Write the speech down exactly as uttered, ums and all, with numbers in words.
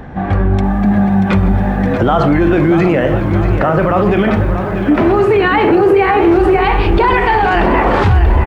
Last video पे views ही नहीं आए, कहाँ से बढ़ा दूं पेमेंट? व्यूज नहीं आए, व्यूज नहीं आए, व्यूज नहीं आए, क्या रट्टा लगा रखा है?